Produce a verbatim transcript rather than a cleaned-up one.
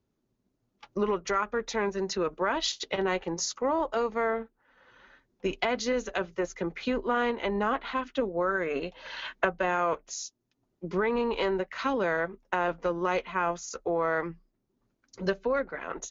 little dropper turns into a brush, and I can scroll over the edges of this compute line and not have to worry about bringing in the color of the lighthouse or the foreground.